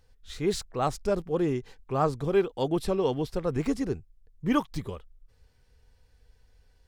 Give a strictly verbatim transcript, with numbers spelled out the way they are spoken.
শেষ ক্লাসটার পরে ক্লাসঘরের অগোছালো অবস্থাটা দেখেছিলেন? বিরক্তিকর!